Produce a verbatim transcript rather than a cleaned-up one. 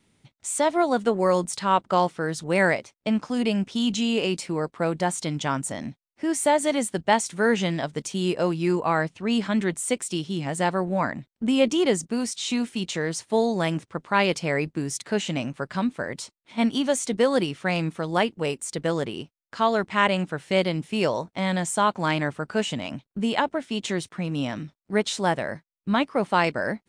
Several of the world's top golfers wear it, including P G A Tour pro Dustin Johnson, who says it is the best version of the Tour three sixty he has ever worn. The Adidas Boost shoe features full-length proprietary Boost cushioning for comfort, an EVA stability frame for lightweight stability, collar padding for fit and feel, and a sock liner for cushioning. The upper features premium, rich leather, microfiber,